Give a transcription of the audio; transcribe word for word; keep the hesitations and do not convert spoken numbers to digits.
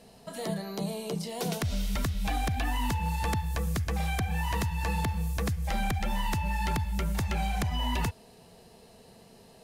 That I need you.